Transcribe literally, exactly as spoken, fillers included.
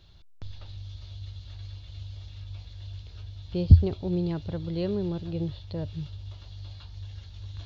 песня у меня проблемы моргенштерн